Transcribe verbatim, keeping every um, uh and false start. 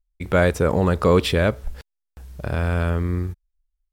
ik bij het uh, online coachen heb. Um,